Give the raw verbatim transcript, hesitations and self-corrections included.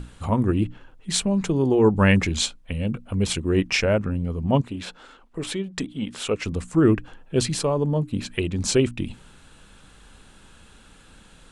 Hungry, he swung to the lower branches, and, amidst a great chattering of the monkeys, proceeded to eat such of the fruit as he saw the monkeys ate in safety.